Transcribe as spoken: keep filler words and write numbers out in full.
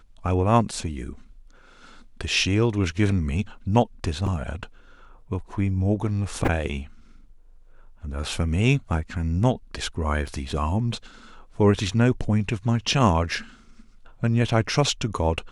I will answer you. The shield was given me, not desired, of Queen Morgan le Fay. And as for me, I cannot describe these arms, for it is no point of my charge. And yet I trust to God